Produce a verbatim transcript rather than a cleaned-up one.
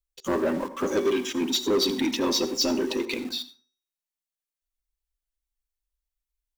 The program were prohibited from disclosing details of its undertakings.